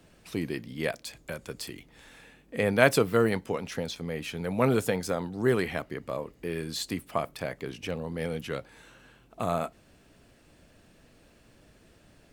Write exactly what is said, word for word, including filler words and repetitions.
pleated yet at the T. And that's a very important transformation. And one of the things I'm really happy about is Steve Poptak as general manager. Uh,